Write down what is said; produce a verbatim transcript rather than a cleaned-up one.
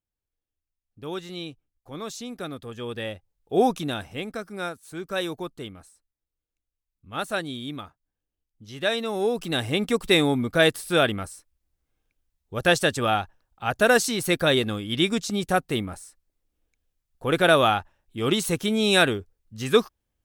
同時にこの進化の途上で大きな変革が数回起こっています。まさに今、時代の大きな変局点を迎えつつあります。私たちは新しい世界への入り口に立っています。これからはより責任ある持続